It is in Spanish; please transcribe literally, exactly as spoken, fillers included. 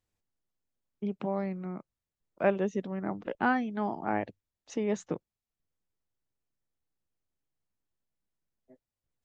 Y bueno, al decir mi nombre. Ay, no, a ver, sigues tú.